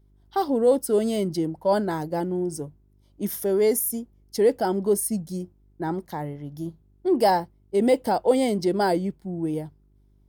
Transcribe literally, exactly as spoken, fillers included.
Ha hụrụ otu onye njem ka ọ na-aga n'ụzọ. Ifufe wee sị, chere ka m gosi gị na m karịrị gị. M ga-eme ka onye njem a yipụ uwe ya.